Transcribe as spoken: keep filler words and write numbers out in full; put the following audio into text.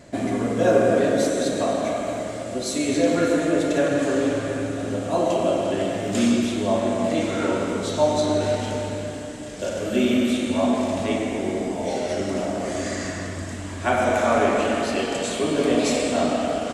To rebel against this culture that sees everything as temporary and that ultimately believes you are incapable of responsibility, that believes you are incapable of true love. Have the courage, he said, to swim against the current.